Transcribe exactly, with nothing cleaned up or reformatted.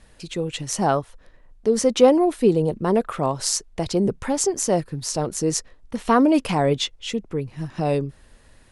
George herself, there was a general feeling at Manor Cross that in the present circumstances the family carriage should bring her home.